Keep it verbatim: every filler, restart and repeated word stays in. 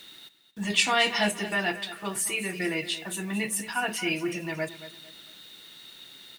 The tribe has developed Quilceda village as a municipality within the reservation.